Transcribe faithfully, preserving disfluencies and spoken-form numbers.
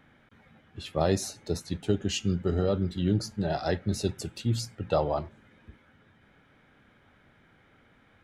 Ich weiß, dass die türkischen Behörden die jüngsten Ereignisse zutiefst bedauern.